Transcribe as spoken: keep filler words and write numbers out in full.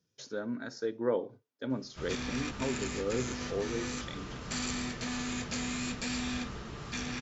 them as they grow, demonstrating how the world is always changing.